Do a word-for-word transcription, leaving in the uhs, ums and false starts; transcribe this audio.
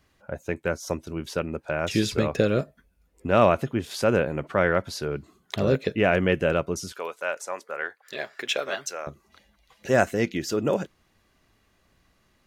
I think that's something we've said in the past. Did you just so. make that up? No, I think we've said it in a prior episode. I like it. Yeah, I made that up. Let's just go with that. Sounds better. Yeah, good job, man. But, uh, yeah, thank you. So no,